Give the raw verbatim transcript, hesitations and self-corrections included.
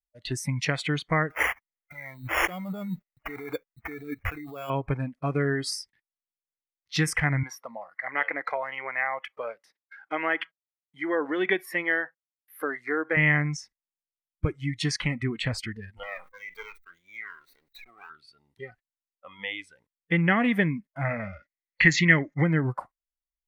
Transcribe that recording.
to sing Chester's part. And some of them did it, did it pretty well, but then others just kind of missed the mark. I'm not going to call anyone out, but I'm like, you are a really good singer for your bands, but you just can't do what Chester did. No, and he did it for years and tours and yeah, amazing. And not even because uh, you know when they're rec-